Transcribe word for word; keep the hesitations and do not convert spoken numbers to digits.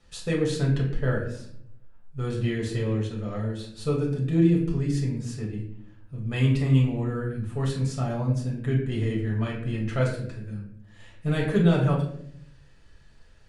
So they were sent to Paris, those dear sailors of ours, so that the duty of policing the city, of maintaining order, enforcing silence and good behavior might be entrusted to them. And I could not help